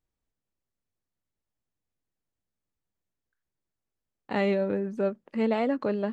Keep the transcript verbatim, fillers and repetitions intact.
ايوه بالظبط، هي العيله كلها.